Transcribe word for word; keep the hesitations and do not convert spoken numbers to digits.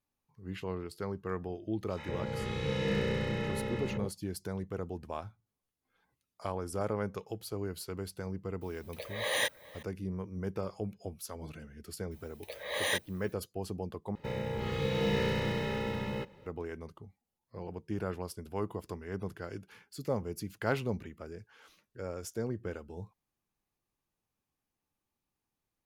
vyšlo, že Stanley Parable Ultra Deluxe, čo v skutočnosti je Stanley Parable dva, ale zároveň to obsahuje v sebe Stanley Parable jednotku a takým meta, oh, oh, samozrejme, je to Stanley Parable, takým meta spôsobom to kom... Parable jednotku. Lebo ty hráš vlastne dvojku a v tom je jednotka. Sú tam veci, v každom prípade uh, Stanley Parable